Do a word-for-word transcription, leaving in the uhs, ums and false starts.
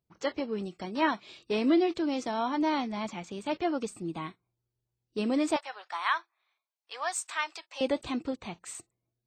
복잡해 보이니까요. 예문을 통해서 하나하나 자세히 살펴보겠습니다. 예문을 살펴볼까요? It was time to pay the temple tax.